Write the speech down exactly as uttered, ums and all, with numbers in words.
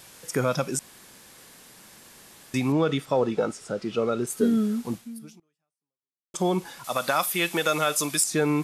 jetzt gehört habe, ist sie nur die Frau die ganze Zeit, die Journalistin. Mhm. Und zwischendurch Ton, aber da fehlt mir dann halt so ein bisschen